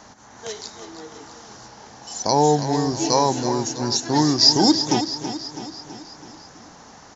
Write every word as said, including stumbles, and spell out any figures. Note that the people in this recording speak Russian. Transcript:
самую самую смешную шутку